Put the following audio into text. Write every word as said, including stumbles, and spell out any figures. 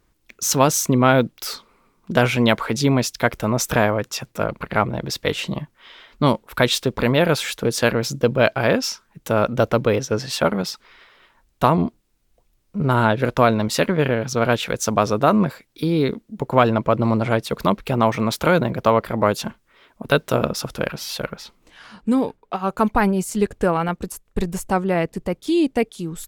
с вас снимают даже необходимость как-то настраивать это программное обеспечение. Ну, в качестве примера существует сервис ди би эй эс, это Database as a Service. Там на виртуальном сервере разворачивается база данных, и буквально по одному нажатию кнопки она уже настроена и готова к работе. Вот это Software as a Service. Ну, а компания Selectel, она предоставляет и такие, и такие услуги.